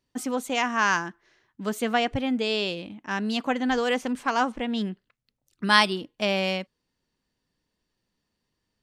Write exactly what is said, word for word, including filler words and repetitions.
Se você errar, você vai aprender. A minha coordenadora sempre falava pra mim, Mari, é...